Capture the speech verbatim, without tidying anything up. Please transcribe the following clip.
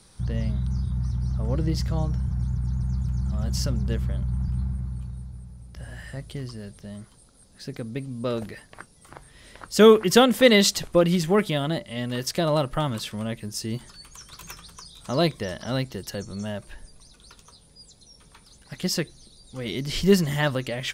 thing. Oh, what are these called? Oh, it's something different. The heck is that thing? Looks like a big bug. So it's unfinished, but he's working on it, and it's got a lot of promise from what I can see. I like that. I like that type of map. I guess I... Wait, it, he doesn't have like actual